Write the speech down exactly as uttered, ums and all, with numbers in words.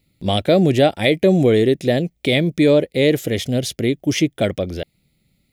म्हाका म्हज्या आयटम वळेरेंतल्यान कैम्प्योर एयर फ्रेशनर स्प्रे कुशीक काडपाक जाय.